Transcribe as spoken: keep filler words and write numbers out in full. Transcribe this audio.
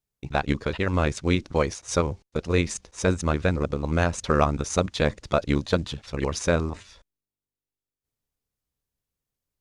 that you could hear my sweet voice, so, at least, says my venerable master on the subject, but you'll judge for yourself.